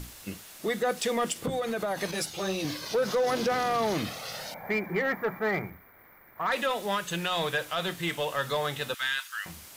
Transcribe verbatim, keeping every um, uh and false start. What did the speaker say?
We've got too much poo in the back of this plane. We're going down. See, here's the thing. I don't want to know that other people are going to the bathroom.